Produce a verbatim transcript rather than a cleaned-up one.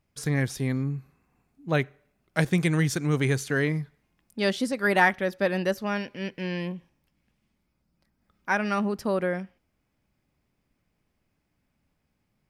thing I've seen, like, I think in recent movie history. Yo, she's a great actress, but in this one, mm-mm. I don't know who told her.